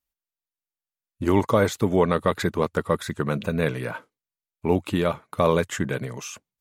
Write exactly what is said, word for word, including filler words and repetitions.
Julkaistu vuonna kaksituhattakaksikymmentäneljä. Lukija Kalle Chydenius.